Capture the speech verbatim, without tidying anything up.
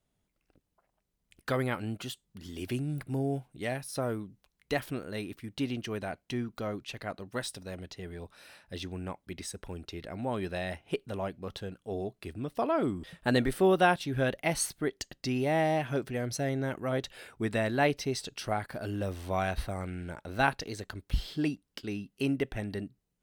going out and just living more. Yeah, so definitely, if you did enjoy that, do go check out the rest of their material, as you will not be disappointed. And while you're there, hit the like button or give them a follow. And then before that, you heard Esprit d'Air, hopefully I'm saying that right, with their latest track, Leviathan. That is a completely independent